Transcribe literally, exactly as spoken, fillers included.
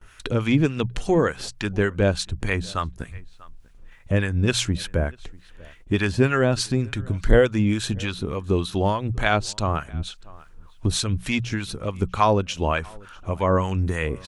of even the poorest did their best to pay something. And in this respect, it is interesting to compare the usages of those long past times with some features of the college life of our own days.